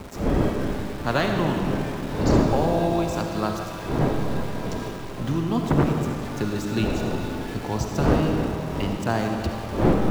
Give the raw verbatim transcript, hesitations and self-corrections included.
Had I known it was always at last, do not wait till it's late, because time and tide